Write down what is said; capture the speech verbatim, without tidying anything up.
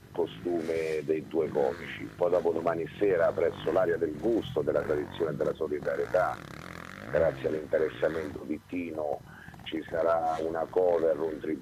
costume dei due comici. Poi dopo domani sera, presso l'area del gusto, della tradizione e della solidarietà, grazie all'interessamento di Tino, ci sarà una cover, un tributo